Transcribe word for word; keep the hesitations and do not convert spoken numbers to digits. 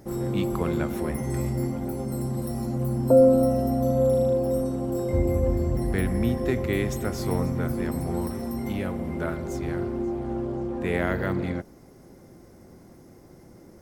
y con la fuente. Permite que estas ondas de amor y abundancia te hagan vibrar